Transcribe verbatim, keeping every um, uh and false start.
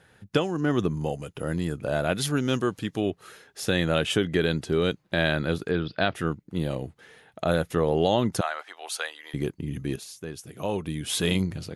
don't remember the moment or any of that. I just remember people saying that I should get into it. And it was, it was after, you know, after a long time of people saying you need to get, you need to be, a, they just think, oh, do you sing? I was like,